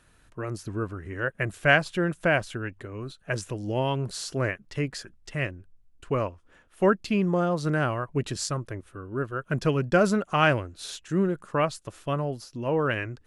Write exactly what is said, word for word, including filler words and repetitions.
runs the river here, and faster and faster it goes as the long slant takes it ten, twelve, fourteen miles an hour, which is something for a river, until a dozen islands strewn across the funnel's lower end